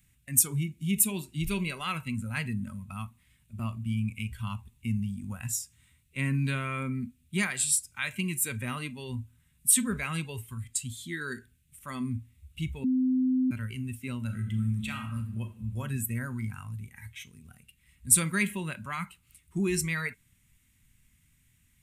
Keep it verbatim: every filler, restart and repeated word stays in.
And so he he told he told me a lot of things that I didn't know about about being a cop in the U S. And um, yeah, it's just I think it's a valuable, super valuable for to hear from people that are in the field that are doing the job. Like what what is their reality actually like? And so I'm grateful that Brock, who is married.